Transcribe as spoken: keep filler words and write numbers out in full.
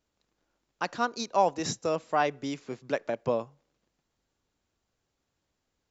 I can't eat all of this Stir Fry beef with Black Pepper